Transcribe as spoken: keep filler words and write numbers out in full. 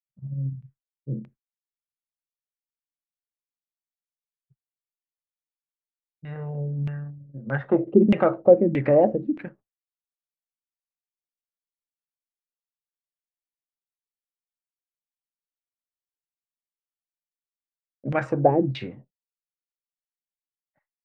Hum, sim. É, mas que, que, tem- qual, qual que é a dica? É essa a dica? É uma cidade?